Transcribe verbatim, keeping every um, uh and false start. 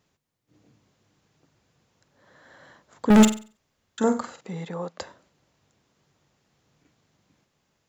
включи шаг вперед